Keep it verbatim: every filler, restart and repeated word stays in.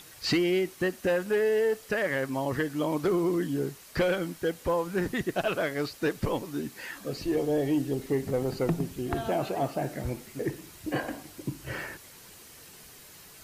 Si t'étais venu, t'aurais mangé de l'andouille. Comme t'es pas venu, elle a resté pendue. Aussi, il avait ri, je sais que j'avais sorti. Il était en cinquante.